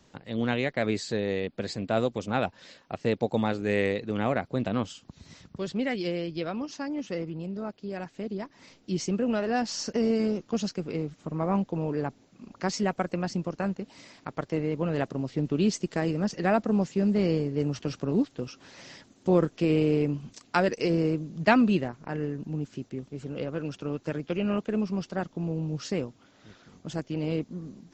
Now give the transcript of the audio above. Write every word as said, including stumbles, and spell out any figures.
en una guía que habéis eh, presentado, pues nada, hace poco más de, de una hora. Cuéntanos. Pues mira, eh, llevamos años eh, viniendo aquí a la feria y siempre una de las eh, cosas que eh, formaban como la casi la parte más importante, aparte de bueno de la promoción turística y demás, era la promoción de, de nuestros productos. Porque, a ver, eh, dan vida al municipio. Es decir, a ver, nuestro territorio no lo queremos mostrar como un museo. O sea, tiene